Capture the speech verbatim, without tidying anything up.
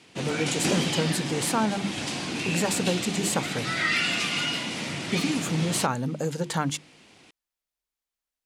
The religious overtones of the asylum exacerbated his suffering. The view from the asylum over the township